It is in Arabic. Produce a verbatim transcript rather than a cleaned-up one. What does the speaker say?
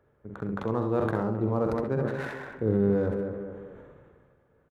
كنت وانا صغير كان عندي مرض كده. آه،